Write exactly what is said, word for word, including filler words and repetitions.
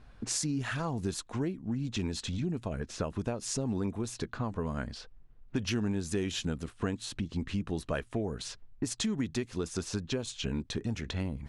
see how this great region is to unify itself without some linguistic compromise. The Germanization of the French-speaking peoples by force is too ridiculous a suggestion to entertain.